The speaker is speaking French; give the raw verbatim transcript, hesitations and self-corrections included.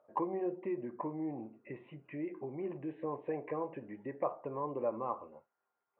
La communauté de communes est située au mille deux cent cinquante du département de la Marne.